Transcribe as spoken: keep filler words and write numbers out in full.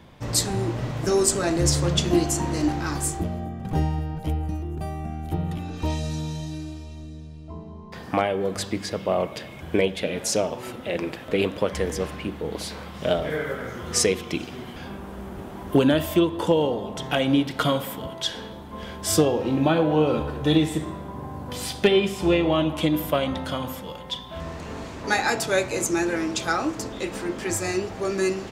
to those who are less fortunate than us. My work speaks about nature itself and the importance of people's uh, safety. When I feel cold, I need comfort. So in my work, there is a space where one can find comfort. My artwork is Mother and Child. It represents women